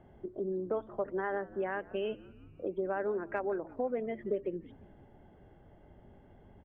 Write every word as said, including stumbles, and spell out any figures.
en dos jornadas ya que eh, llevaron a cabo los jóvenes de Tenerife.